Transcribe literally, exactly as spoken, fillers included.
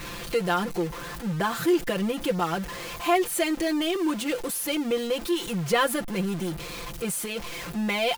اقتدار کو داخل کرنے کے بعد ہیلتھ سینٹر نے مجھے اس سے ملنے کی اجازت نہیں دی۔ اس سے میں